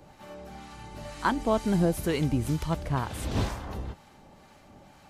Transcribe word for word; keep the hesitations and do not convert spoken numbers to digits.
Antworten hörst du in diesem Podcast.